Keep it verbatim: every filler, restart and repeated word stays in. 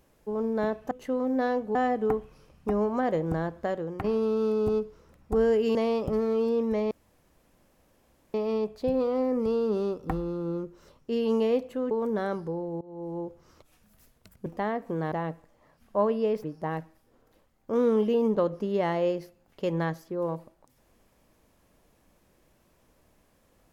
na tachuna guaru nyomar na taruni wine ime chini inge chuna bo tak narak. Hoy es Navidad, un lindo día es que nació